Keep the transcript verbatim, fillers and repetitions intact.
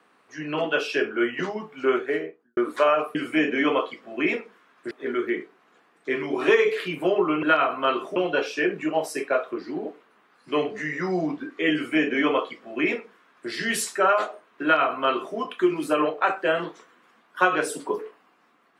du nom d'Hachem, le Yud, le He, le Vav, le V de Yom Kippourim et le He. Et nous réécrivons le La Malchut d'Hachem durant ces quatre jours, donc du Yud élevé de Yom Kippourim jusqu'à la Malchut que nous allons atteindre Chag HaSukkot.